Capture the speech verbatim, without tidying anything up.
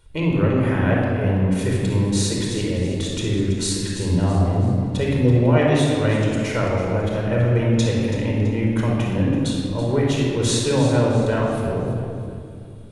Ingram had, in fifteen sixty-eight to sixty-nine, taken the widest range of travel that had ever been taken in the new continent, of which it was still held doubtful.